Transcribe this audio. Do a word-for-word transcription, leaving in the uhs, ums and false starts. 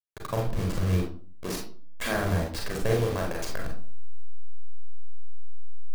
the company for me was paramount because they were my best friend.